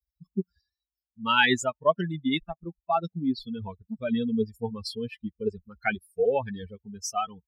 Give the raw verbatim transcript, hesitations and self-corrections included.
Mas a própria N B A está preocupada com isso, né, Roque? Eu estava lendo umas informações que, por exemplo, na Califórnia já começaram